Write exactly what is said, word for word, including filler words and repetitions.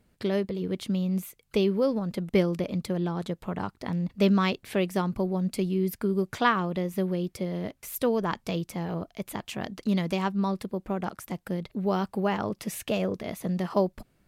globally, which means they will want to build it into a larger product. And they might, for example, want to use Google Cloud as a way to store that data, et cetera. You know, they have multiple products that could work well to scale this. And the whole